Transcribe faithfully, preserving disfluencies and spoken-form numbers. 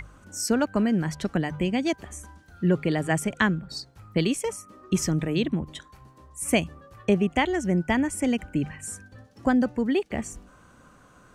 Solo comen más chocolate y galletas, lo que las hace ambos felices y sonreír mucho. C. Evitar las ventanas selectivas. Cuando publicas,